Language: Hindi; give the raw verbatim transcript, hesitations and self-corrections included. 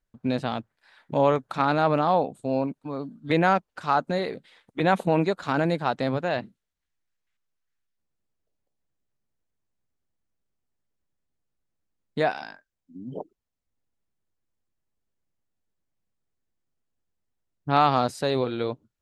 अपने साथ। और खाना बनाओ फोन, बिना खाते, बिना फोन के खाना नहीं खाते हैं, पता है। या हाँ हाँ, सही बोल रहे हो।